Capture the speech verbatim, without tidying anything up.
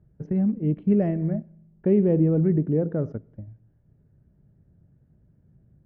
जैसे हम एक ही लाइन में कई वेरिएबल भी डिक्लेयर कर सकते हैं।